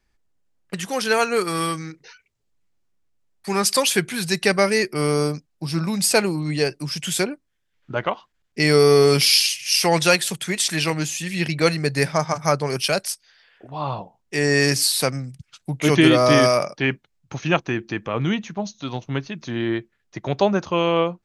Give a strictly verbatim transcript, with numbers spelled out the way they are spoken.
Et du coup, en général, euh, pour l'instant, je fais plus des cabarets euh, où je loue une salle où, il y a, où je suis tout seul. D'accord? Et euh, je je suis en direct sur Twitch, les gens me suivent, ils rigolent, ils mettent des ha ha ha dans le chat. Waouh. Et ça me Mais procure de t'es, t'es, la... t'es, pour finir, t'es, t'es pas ennuyé, tu penses, dans ton métier? T'es, t'es content d'être, euh,